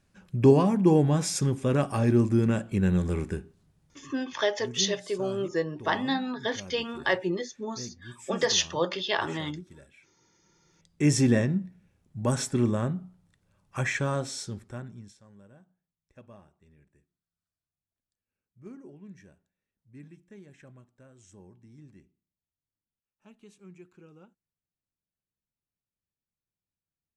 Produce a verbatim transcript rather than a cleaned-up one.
Doğar doğmaz sınıflara ayrıldığına inanılırdı. Freizeitbeschäftigungen sind Wandern, Rafting, Alpinismus und das sportliche Angeln. Ezilen, bastırılan, aşağı sınıftan insanlara teba denirdi. Böyle olunca birlikte yaşamakta zor değildi. Herkes önce krala,